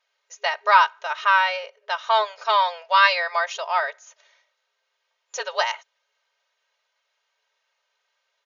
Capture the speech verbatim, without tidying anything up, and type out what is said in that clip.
that brought the high, the Hong Kong wire martial arts to the West.